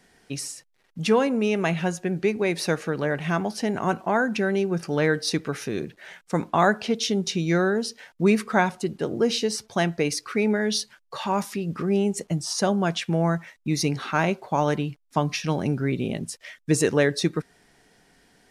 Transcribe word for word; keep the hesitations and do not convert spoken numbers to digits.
Join me and my husband, big wave surfer Laird Hamilton, on our journey with Laird Superfood. From our kitchen to yours, we've crafted delicious plant-based creamers, coffee, greens, and so much more using high-quality functional ingredients. Visit Laird Superfood.